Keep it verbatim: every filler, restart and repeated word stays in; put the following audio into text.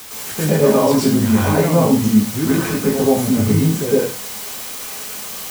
Es werden außerdem die Heiler und die wirklich betroffenen Behinderte